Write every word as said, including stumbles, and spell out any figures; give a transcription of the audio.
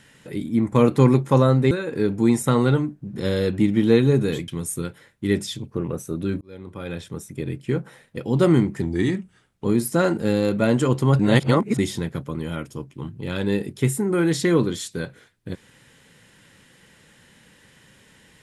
E, İmparatorluk falan değil de e, bu insanların e, birbirleriyle de konuşması, iletişim kurması, duygularını paylaşması gerekiyor. E, o da mümkün değil. O yüzden e, bence otomatik işine kapanıyor her toplum. Yani kesin böyle şey olur işte.